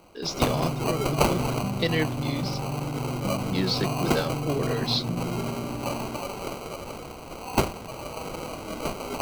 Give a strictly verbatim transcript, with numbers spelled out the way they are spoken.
is the author of the book Interviews, Music Without Borders.